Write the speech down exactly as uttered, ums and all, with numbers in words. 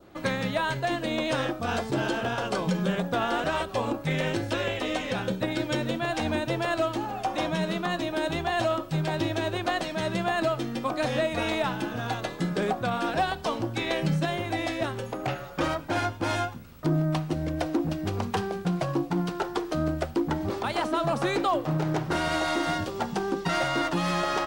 Que ya tenía pasar a dónde estará, con quién se iría. Dime, dime, dime, dímelo. Dime, dime, dime, dímelo. Dime, dime, dime, dime, dímelo. ¿Con quién se iría? ¿Dónde estará? ¿Con quién se iría? Vaya sabrosito.